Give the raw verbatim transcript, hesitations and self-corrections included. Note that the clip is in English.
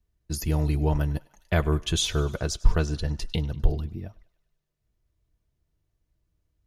She is the only woman ever to serve as president in Bolivia.